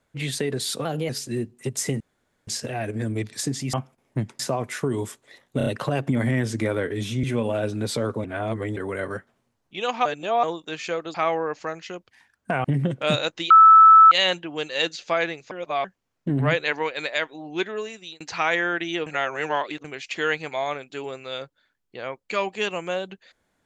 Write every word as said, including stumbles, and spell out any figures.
Would you say this? Well, I guess it, it's inside of him. If, since he saw, saw truth, like clapping your hands together is usualizing the circle now, or whatever. You know how I know the show does power of friendship? Oh. uh, at the end, when Ed's fighting for the mm-hmm. right, everyone and every, literally the entirety of Nine Rainbow is cheering him on and doing the, you know, go get him, Ed.